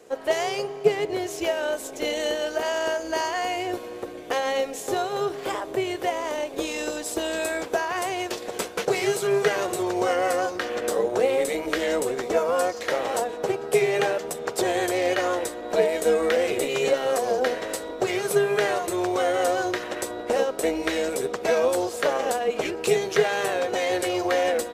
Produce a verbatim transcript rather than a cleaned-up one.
Thank goodness you're still alive. I'm so happy that you survived. Wheels around the world are waiting here with your car. Pick it up, turn it on, play the radio. Wheels around the world, helping you to go far. You can drive